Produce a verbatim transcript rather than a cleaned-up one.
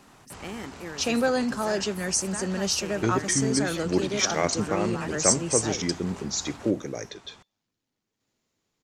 Chamberlain College of Nursing's administrative offices are located on the DeVry University site. Passagieren ins Depot geleitet.